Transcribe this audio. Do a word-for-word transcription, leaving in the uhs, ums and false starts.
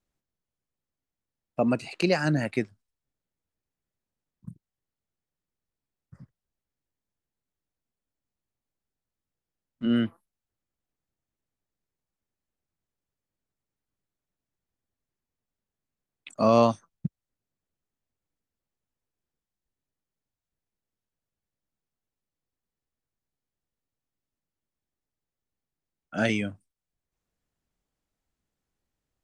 طب ما تحكي لي عنها كده. امم. اه. ايوه.